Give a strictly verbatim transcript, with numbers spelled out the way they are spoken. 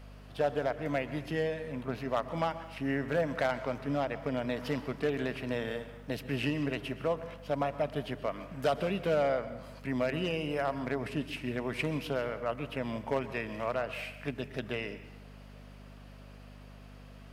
cea de la prima ediție, inclusiv acum, și vrem ca în continuare, până ne țin puterile și ne, ne sprijinim reciproc, să mai participăm. Datorită primăriei am reușit și reușim să aducem un col din oraș cât de cât de